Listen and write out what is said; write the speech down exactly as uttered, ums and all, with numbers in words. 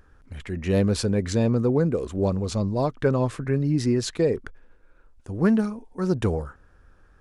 Mister Jameson examined the windows. One was unlocked and offered an easy escape. The window or the door?